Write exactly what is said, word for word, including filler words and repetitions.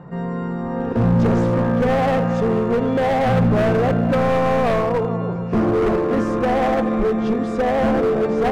Just forget to remember, let go. If this love that you said was